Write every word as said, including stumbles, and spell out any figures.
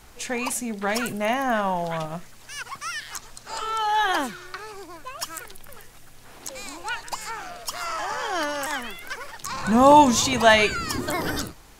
Tracy right now. Ah. No, she like